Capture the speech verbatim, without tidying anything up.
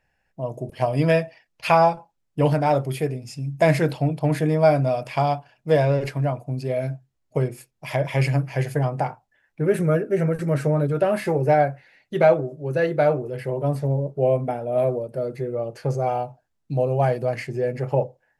呃股票，因为它有很大的不确定性，但是同同时另外呢，它未来的成长空间会还还是很还是非常大。就为什么为什么这么说呢？就当时我在一百五，我在一百五的时候，刚从我买了我的这个特斯拉 Model Y 一段时间之后。